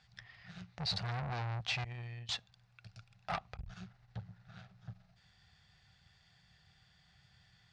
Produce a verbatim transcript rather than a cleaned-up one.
This time we'll choose up.